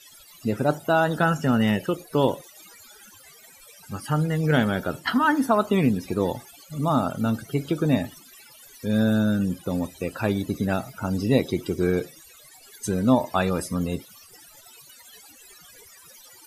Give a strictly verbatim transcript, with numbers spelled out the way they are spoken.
で、フラッターに関してはね、ちょっと、まあさんねんぐらい前からたまに触ってみるんですけど、まあなんか結局ね、うーんと思って懐疑的な感じで結局普通の iOS のネ